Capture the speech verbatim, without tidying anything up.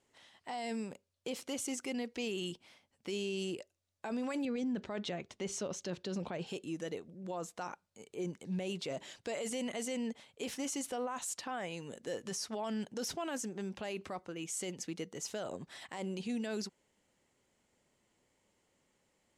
Um, if this is going to be the... I mean, when you're in the project, this sort of stuff doesn't quite hit you that it was that in major. But as in, as in, if this is the last time that the Swan, the Swan hasn't been played properly since we did this film, and who knows